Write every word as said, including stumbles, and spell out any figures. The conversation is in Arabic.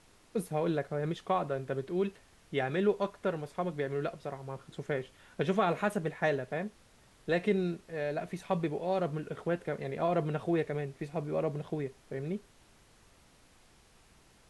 بص هقول لك، هي مش قاعده انت بتقول يعملوا اكتر ما اصحابك بيعملوا، لا بصراحه ما اشوفهاش، اشوفها على حسب الحاله، فاهم؟ لكن آه لا، في صحاب بيبقوا اقرب من الاخوات كمان، يعني اقرب من اخويا كمان، في صحاب بيبقوا اقرب من اخويا، فاهمني؟